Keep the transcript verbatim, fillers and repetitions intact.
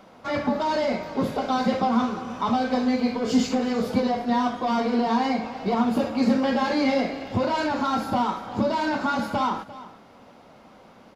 पुकारे उस तकाजे पर हम अमल करने की कोशिश करें, उसके लिए अपने आप को आगे ले आए। ये हम सब की जिम्मेदारी है। खुदा न खास्ता खुदा न खास्ता